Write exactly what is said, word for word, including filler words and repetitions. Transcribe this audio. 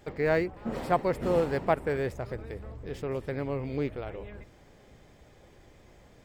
Lo que hay se ha puesto de parte de esta gente, eso lo tenemos muy claro.